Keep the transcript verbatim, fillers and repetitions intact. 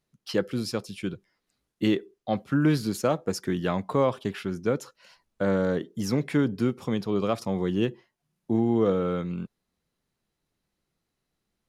qui a plus de certitude. Et en plus de ça, parce qu'il y a encore quelque chose d'autre, euh, ils ont que deux premiers tours de draft à envoyer où... Euh,